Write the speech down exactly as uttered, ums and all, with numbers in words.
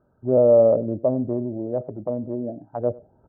للباوندر وياخد الباوندر يعني حاجة